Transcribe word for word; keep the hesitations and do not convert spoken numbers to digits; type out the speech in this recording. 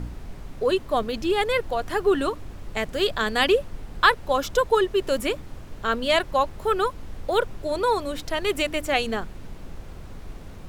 ওই কমেডিয়ানের কথাগুলো এতই আনাড়ি আর কষ্টকল্পিত যে আমি আর কক্ষনো ওর কোনও অনুষ্ঠানে যেতে চাই না।